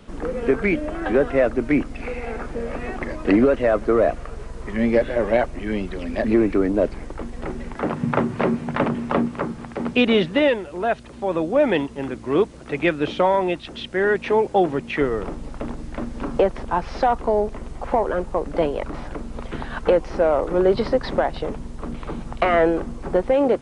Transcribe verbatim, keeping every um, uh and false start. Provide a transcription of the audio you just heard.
The beat. You got to have the beat. Okay. You got to have the rap. If you ain't got that rap, you ain't doing nothing. You ain't doing nothing. It is then left for the women in the group to give the song its spiritual overture. It's a circle, quote-unquote, dance. It's a religious expression. And the thing that